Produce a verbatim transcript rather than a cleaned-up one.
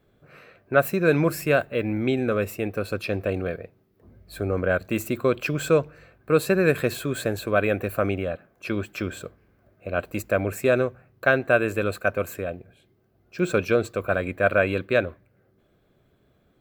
Nacido en Murcia en mil novecientos ochenta y nueve. Su nombre artístico, Chuso, procede de Jesús en su variante familiar, Chus Chuso. El artista murciano canta desde los catorce años. Chuso Jones toca la guitarra y el piano.